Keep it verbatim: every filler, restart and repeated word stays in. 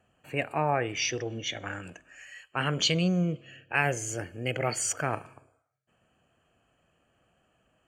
آی شروع می شوند و همچنین از نبراسکا.